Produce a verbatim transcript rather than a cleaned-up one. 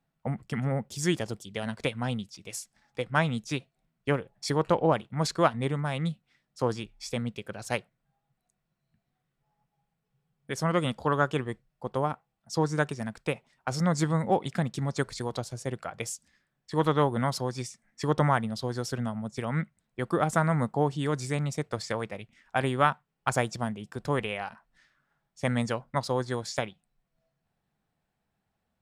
もう気づいた時ではなくて毎日です。で、毎日夜、仕事終わり、もしくは寝る前に掃除してみてください。で、その時に心がけるべきことは、掃除だけじゃなくて、明日の自分をいかに気持ちよく仕事させるかです。仕事道具の掃除、仕事周りの掃除をするのはもちろん、翌朝飲むコーヒーを事前にセットしておいたり、あるいは朝一番で行くトイレや洗面所の掃除をしたり、